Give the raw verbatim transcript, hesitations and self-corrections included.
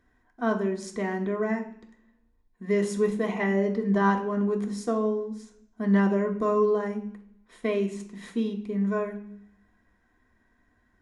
Others stand erect, this with the head and that one with the soles, another bow-like, face to feet invert.